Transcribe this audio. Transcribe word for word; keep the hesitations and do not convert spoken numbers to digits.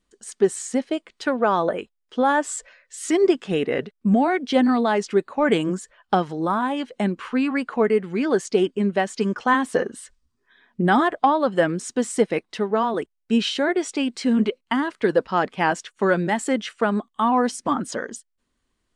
specific to Raleigh, plus syndicated, more generalized recordings of live and pre-recorded real estate investing classes. Not all of them specific to Raleigh. Be sure to stay tuned after the podcast for a message from our sponsors.